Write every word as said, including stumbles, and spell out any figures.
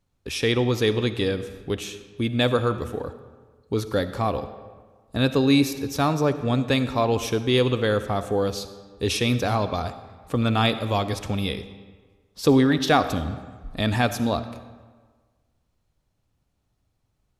The Shadle was able to give, which we'd never heard before, was Greg Cottle. And at the least, it sounds like one thing Cottle should be able to verify for us is Shane's alibi from the night of August twenty-eighth. So we reached out to him and had some luck.